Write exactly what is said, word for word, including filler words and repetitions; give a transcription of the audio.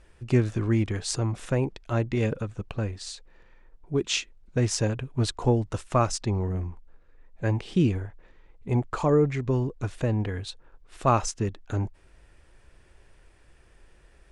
give the reader some faint idea of the place, which, they said, was called the fasting room, and here incorrigible offenders fasted and